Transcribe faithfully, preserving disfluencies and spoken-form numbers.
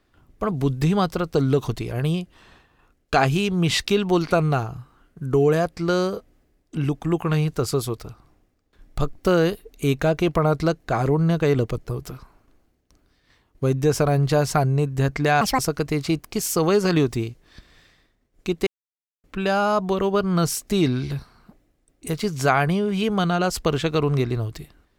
पण बुद्धी मात्र तल्लख होती आणि काही मिश्किल बोलताना डोळ्यातलं लुकलुकणंही तसंच होतं. फक्त एकाकीपणातलं कारुण्य काही लपत नव्हतं. वैद्यसरांच्या सान्निध्यातल्या आश्वासकतेची इतकी सवय झाली होती की ते आपल्या बरोबर नसतील याची जाणीव ही मनाला स्पर्श करून गेली नव्हती.